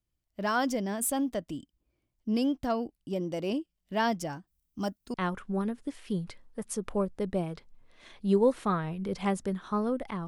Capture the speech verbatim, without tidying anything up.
ರಾಜನ ಸಂತತಿ ನಿಂಗ್ಥೌ ಎಂದರೆ ರಾಜ ಮತ್ತು out one of the feet that support the bed. You will find it has been hollowed out.